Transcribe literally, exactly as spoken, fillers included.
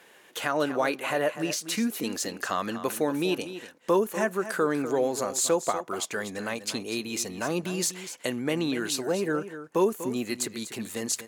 Cal and White had at least two things in common before meeting. Both had recurring roles on soap operas during the nineteen eighties and nineties, and many years later, both needed to be convinced